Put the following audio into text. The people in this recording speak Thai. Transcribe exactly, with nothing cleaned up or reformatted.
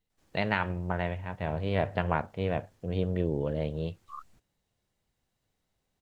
แนะนำอะไรไหมครับแถวที่แบบจังหวัดที่แบบพิมพ์อยู่อะไรอย่างนี้